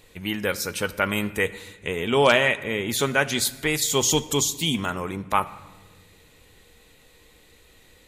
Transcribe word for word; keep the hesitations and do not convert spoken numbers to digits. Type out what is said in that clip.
Wilders certamente eh, lo è, eh, i sondaggi spesso sottostimano l'impatto